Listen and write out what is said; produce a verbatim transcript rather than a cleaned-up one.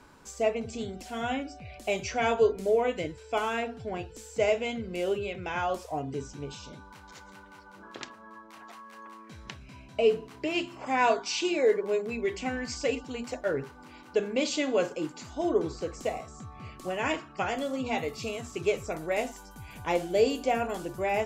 seventeen times and traveled more than five point seven million miles on this mission. A big crowd cheered when we returned safely to Earth. The mission was a total success. When I finally had a chance to get some rest, I laid down on the grass